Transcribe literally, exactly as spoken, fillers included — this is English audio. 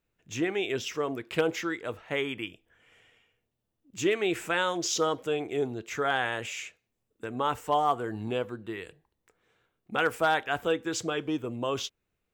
Jimmy is from the country of Haiti. Jimmy found something in the trash that my father never did. Matter of fact, I think this may be the most